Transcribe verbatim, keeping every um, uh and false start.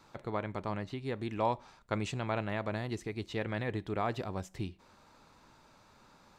आपके बारे में पता होना चाहिए कि अभी लॉ कमीशन हमारा नया बना है जिसके कि चेयरमैन है ऋतुराज अवस्थी।